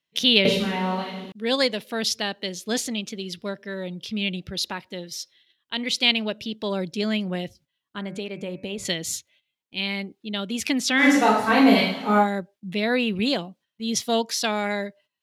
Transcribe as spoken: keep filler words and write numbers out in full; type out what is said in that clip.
key, Ishmael. And really the first step is listening to these worker and community perspectives, understanding what people are dealing with on a day-to-day basis. And, you know, these concerns about climate are very real. These folks are